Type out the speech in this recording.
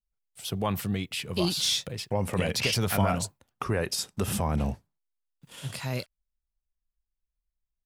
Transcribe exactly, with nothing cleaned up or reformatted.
So one from each of each. us, basically. One from yeah, each. To get to the final. Creates the final. Okay.